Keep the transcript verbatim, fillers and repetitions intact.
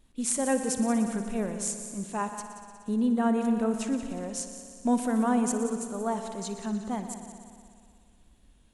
He set out this morning for Paris. In fact, he need not even go through Paris. Montfermeil is a little to the left as you come thence.